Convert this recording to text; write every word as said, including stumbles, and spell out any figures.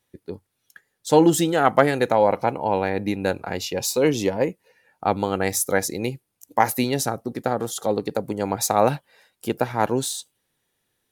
gitu. Solusinya apa yang ditawarkan oleh Dean dan Aisha Sergey uh, mengenai stres ini? Pastinya satu, kita harus, kalau kita punya masalah, kita harus